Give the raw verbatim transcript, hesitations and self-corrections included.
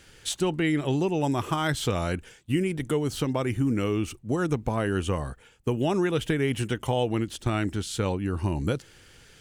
still being a little on the high side, you need to go with somebody who knows where the buyers are. The one real estate agent to call when it's time to sell your home. That's